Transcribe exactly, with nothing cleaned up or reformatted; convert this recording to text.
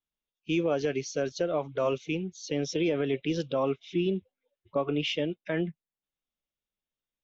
He was a researcher of dolphin sensory abilities, dolphin cognition, and